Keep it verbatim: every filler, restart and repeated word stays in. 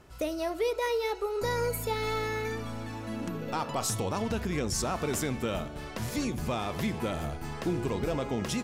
Tenham vida em abundância. A Pastoral da Criança apresenta Viva a Vida, um programa com dicas